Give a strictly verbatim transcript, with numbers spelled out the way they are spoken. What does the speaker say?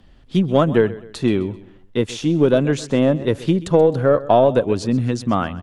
He wondered, too, if she would understand if he told her all that was in his mind.